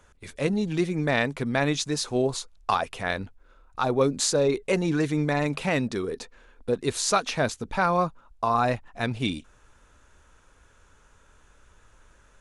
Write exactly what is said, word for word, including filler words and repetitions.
If any living man can manage this horse, I can. I won't say any living man can do it, but if such has the power, I am he.